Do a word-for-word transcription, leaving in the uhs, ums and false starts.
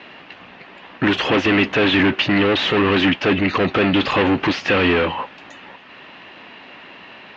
Le troisième étage et le pignon sont le résultat d'une campagne de travaux postérieure.